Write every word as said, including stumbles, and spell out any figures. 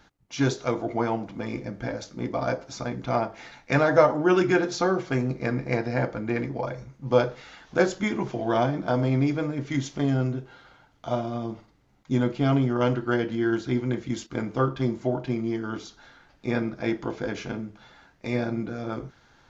just overwhelmed me and passed me by at the same time. And I got really good at surfing, and it happened anyway. But that's beautiful, right? I mean, even if you spend, uh, you know, counting your undergrad years, even if you spend thirteen, fourteen years in a profession, and uh,